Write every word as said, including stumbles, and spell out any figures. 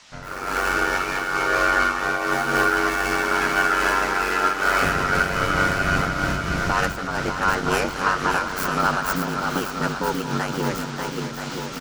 Para sa mga detalye, haharap sa mga mas mahigit na COVID nineteen.